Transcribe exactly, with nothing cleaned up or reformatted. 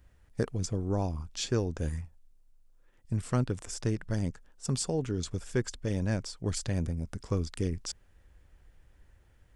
It was a raw, chill day. In front of the state bank, some soldiers with fixed bayonets were standing at the closed gates.